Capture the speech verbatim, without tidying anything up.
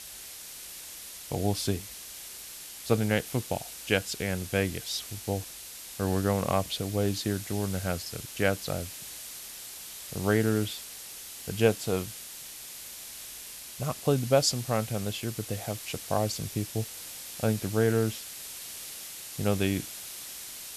But we'll see. Sunday Night Football, Jets and Vegas. We're both, or we're going opposite ways here. Jordan has the Jets. I have the Raiders. The Jets have not played the best in primetime this year, but they have surprised some people. I think the Raiders, you know, they